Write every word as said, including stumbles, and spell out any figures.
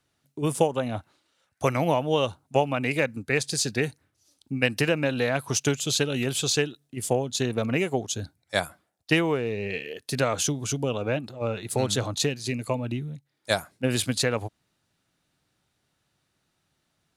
udfordringer på nogle områder, hvor man ikke er den bedste til det. Men det der med at lære at kunne støtte sig selv og hjælpe sig selv i forhold til, hvad man ikke er god til, ja. Det er jo øh, det, der er super, super relevant og i forhold til mm. at håndtere de ting, der kommer i livet. Ikke? Ja. Men hvis man taler på